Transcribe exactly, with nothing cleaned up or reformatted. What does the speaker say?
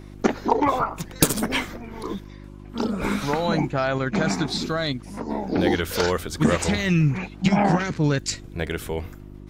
Rolling, Kyler. Test of strength. Negative four if it's grapple. With ten, you grapple it. Negative four.